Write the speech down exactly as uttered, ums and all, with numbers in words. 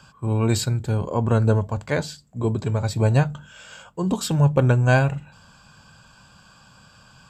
who listen to Obrolan Dharma Podcast. Gue berterima kasih banyak untuk semua pendengar